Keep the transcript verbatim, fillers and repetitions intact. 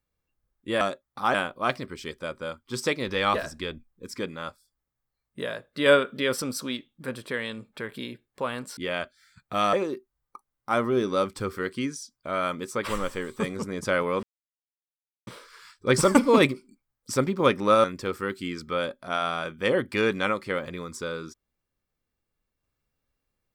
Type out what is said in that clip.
Yeah, I uh, I can appreciate that though. Just taking a day off yeah. is good. It's good enough. Yeah. Do you have, do you have some sweet vegetarian turkey plans? Yeah. Uh, I, I really love tofurkeys. Um, it's like one of my favorite things in the entire world. Like some people like some people like love tofurkeys, but uh, they're good, and I don't care what anyone says.